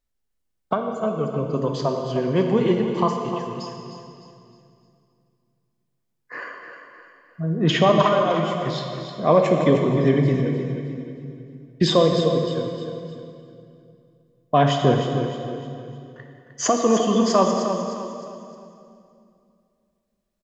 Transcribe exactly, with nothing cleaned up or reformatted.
Ben mesela dört nokta doksan dokuz veriyorum ve bu eli pas geçiyoruz. Yani şu an hala üç bir. Ama çok iyi okudum. Tebrik ediyorum. Bir sonraki soru geçiyorum. Başlıyor. Sason'un suzluk sazlık